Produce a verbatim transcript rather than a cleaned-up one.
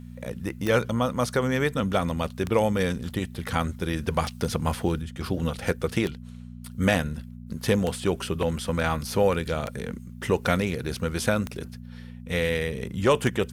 Ja, man, man ska vara medveten ibland om att det är bra med lite ytterkanter i debatten så att man får diskussioner att hetta till. Men sen måste ju också de som är ansvariga eh, plocka ner det som är väsentligt. Eh, jag tycker att